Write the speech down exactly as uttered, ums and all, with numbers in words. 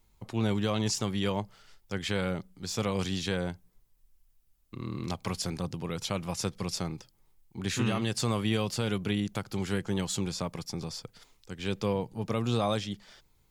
půl neudělal nic novýho, takže by se dalo říct, že na procenta to bude třeba dvacet procent. Když udělám hmm. něco novýho, co je dobrý, tak to může být klidně osmdesát procent zase. Takže to opravdu záleží.